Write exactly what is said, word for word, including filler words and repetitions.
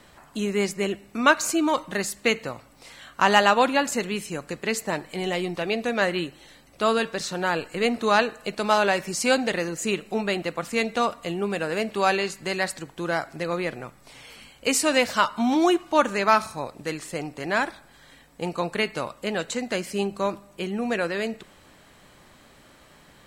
y desde el máximo respeto a la labor y al servicio que prestan en el Ayuntamiento de Madrid todo el personal eventual, he tomado la decisión de reducir un veinte por ciento el número de eventuales de la estructura de Gobierno. Eso deja muy por debajo del centenar, en concreto en ochenta y cinco, el número de eventuales